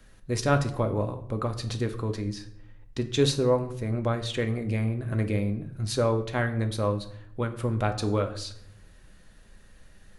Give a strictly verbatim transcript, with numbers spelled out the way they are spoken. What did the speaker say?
They started quite well, but got into difficulties, did just the wrong thing by straining again and again, and so, tiring themselves, went from bad to worse.